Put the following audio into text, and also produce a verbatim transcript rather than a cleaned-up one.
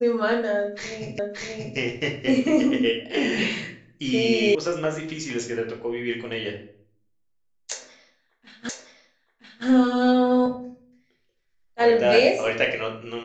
semanas, sí, sí. Y cosas más difíciles que te tocó vivir con ella. Ah, tal Ahorita, vez, ahorita que no, no,